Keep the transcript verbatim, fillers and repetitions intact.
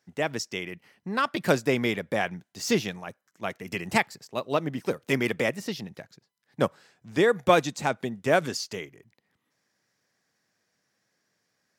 devastated, not because they made a bad decision like, like they did in Texas. Let, let me be clear. They made a bad decision in Texas. No, their budgets have been devastated